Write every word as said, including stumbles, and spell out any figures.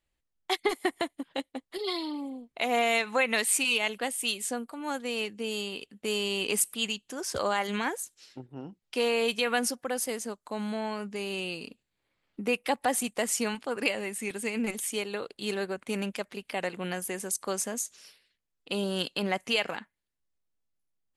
Eh, bueno, sí, algo así. Son como de, de, de espíritus o almas Ujú. que llevan su proceso como de, de capacitación, podría decirse, en el cielo y luego tienen que aplicar algunas de esas cosas eh, en la tierra.